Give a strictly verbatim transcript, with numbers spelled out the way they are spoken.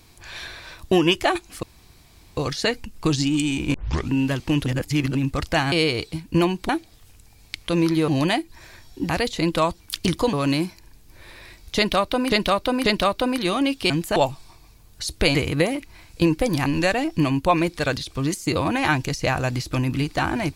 Unica, forse, così dal punto di vista civile importante, e non può milione dare centootto il comune centootto milioni che non può spendere, impegnare, non può mettere a disposizione, anche se ha la disponibilità nei